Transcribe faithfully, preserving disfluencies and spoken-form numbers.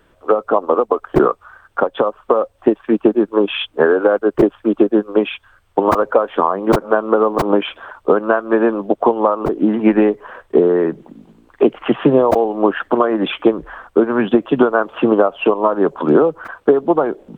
rakamlara bakıyor. Kaç hasta tespit edilmiş, nerelerde tespit edilmiş, bunlara karşı hangi önlemler alınmış, önlemlerin bu konularla ilgili e, etkisi ne olmuş, buna ilişkin önümüzdeki dönem simülasyonlar yapılıyor ve buna